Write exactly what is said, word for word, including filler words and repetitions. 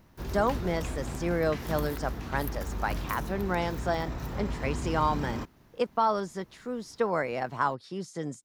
Don't miss The Serial Killer's Apprentice by Katherine Ransland and Tracy Allman. It follows the true story of how Houston's